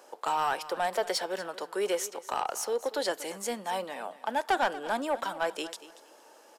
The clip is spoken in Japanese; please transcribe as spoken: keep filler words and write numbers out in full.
とか人前に立って喋るの得意ですとかそういうことじゃ全然ないのよ。あなたが何を考えて生きて